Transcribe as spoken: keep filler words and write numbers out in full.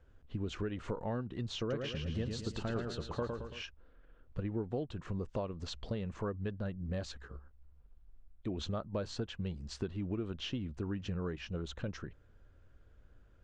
He was ready for armed insurrection against the tyrants of Carthage, but he revolted from the thought of this plan for a midnight massacre. It was not by such means that he would have achieved the regeneration of his country.